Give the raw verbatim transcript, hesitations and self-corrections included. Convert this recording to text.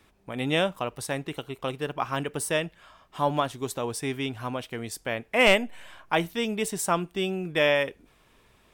Maknanya kalau percentage, kalau kita dapat one hundred percent, how much goes to our saving, how much can we spend. And I think this is something that